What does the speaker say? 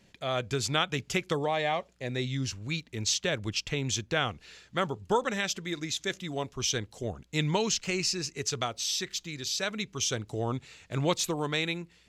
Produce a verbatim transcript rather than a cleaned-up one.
uh, does not, they take the rye out and they use wheat instead, which tames it down. Remember, bourbon has to be at least fifty-one percent corn. In most cases, it's about sixty to seventy percent corn. And what's the remaining?